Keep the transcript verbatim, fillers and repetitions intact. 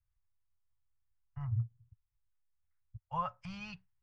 Uhum. Ó, E